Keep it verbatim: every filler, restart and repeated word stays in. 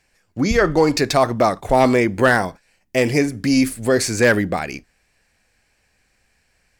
We are going to talk about Kwame Brown and his beef versus everybody.